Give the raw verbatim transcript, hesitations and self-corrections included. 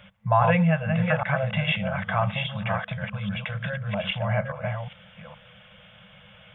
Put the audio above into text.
Modding has a different connotation on consoles which are typically restricted much more heavily.